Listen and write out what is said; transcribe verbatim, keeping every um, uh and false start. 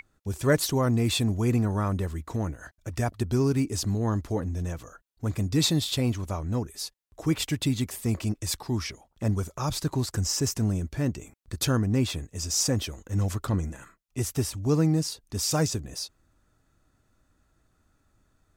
With threats to our nation waiting around every corner, adaptability is more important than ever. When conditions change without notice, quick strategic thinking is crucial. And with obstacles consistently impending, determination is essential in overcoming them. It's this willingness, decisiveness,